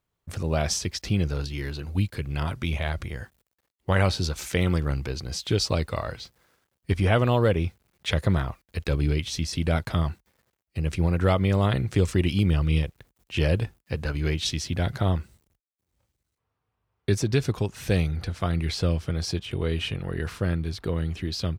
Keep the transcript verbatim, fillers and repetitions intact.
for the last sixteen of those years, and we could not be happier. White House is a family-run business, just like ours. If you haven't already, check them out at W H C C dot com. And if you want to drop me a line, feel free to email me at jed at W H C C dot com. It's a difficult thing to find yourself in a situation where your friend is going through something